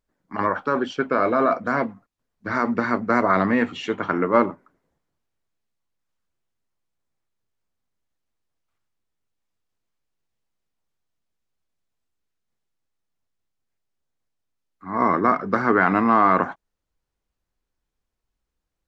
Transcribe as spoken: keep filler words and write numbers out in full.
ما انا رحتها في الشتاء. لا لا، دهب دهب دهب دهب عالمية في الشتاء، خلي بالك. اه لا، دهب يعني انا رحت.